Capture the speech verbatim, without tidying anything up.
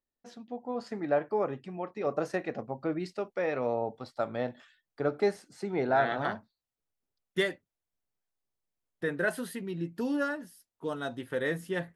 Es un poco similar como Ricky y Morty, otra serie que tampoco he visto, pero pues también creo que es similar, Ajá. ¿no? Tie- Tendrá sus similitudes con las diferencias